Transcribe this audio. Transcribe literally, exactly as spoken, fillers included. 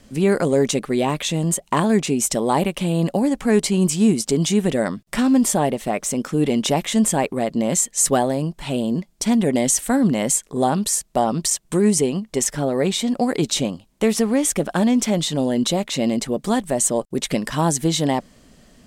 severe allergic reactions, allergies to lidocaine, or the proteins used in Juvederm. Common side effects include injection site redness, swelling, pain, tenderness, firmness, lumps, bumps, bruising, discoloration, or itching. There's a risk of unintentional injection into a blood vessel, which can cause vision apprehension.